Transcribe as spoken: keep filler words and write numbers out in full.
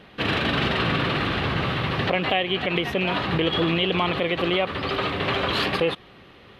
Front tyre की condition बिल्कुल नील मान करके चलिए आप।